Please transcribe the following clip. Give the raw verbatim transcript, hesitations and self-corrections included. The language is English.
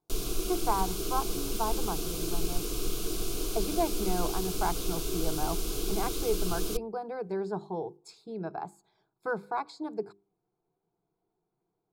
This ad is brought to you by the Marketing Blender. As you guys know, I'm a fractional C M O, and actually at the Marketing Blender, there's a whole team of us. For a fraction of the